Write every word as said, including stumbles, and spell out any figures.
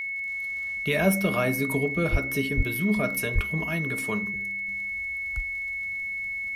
Die erste Reisegruppe hat sich im Besucherzentrum eingefunden.